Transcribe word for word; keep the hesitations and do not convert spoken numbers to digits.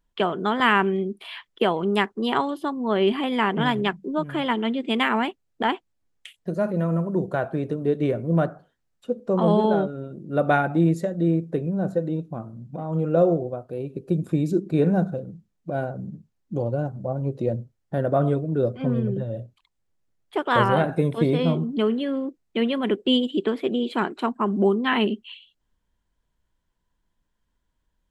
kiểu nó là kiểu nhạc nhẽo xong rồi hay là Ừ. nó là nhạc nước Ừ. hay là nó như thế nào ấy đấy. Thực ra thì nó nó có đủ cả, tùy từng địa điểm, nhưng mà trước tôi muốn biết là Ồ. là bà đi sẽ đi tính là sẽ đi khoảng bao nhiêu lâu, và cái cái kinh phí dự kiến là phải bà bỏ ra khoảng bao nhiêu tiền, hay là bao nhiêu cũng được không thành vấn Ừ, đề, chắc có giới là hạn kinh tôi phí sẽ không? nếu như nếu như mà được đi thì tôi sẽ đi chọn trong vòng bốn ngày.